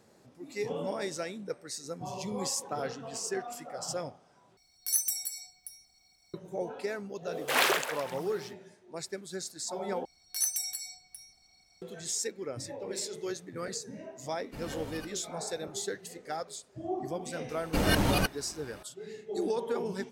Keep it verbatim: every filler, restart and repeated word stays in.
Porque nós ainda precisamos de um estágio de certificação. Qualquer modalidade de prova hoje, nós temos restrição em aumento de segurança. Então, esses dois milhões vai resolver isso, nós seremos certificados e vamos entrar no mercado desses eventos. E o outro é um recurso